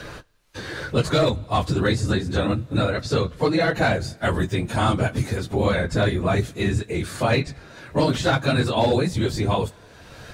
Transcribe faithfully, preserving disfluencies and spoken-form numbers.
Let's go. Off to the races, ladies and gentlemen. Another episode for the archives. Everything combat, because, boy, I tell you, life is a fight. Rolling shotgun as always. U F C Hall of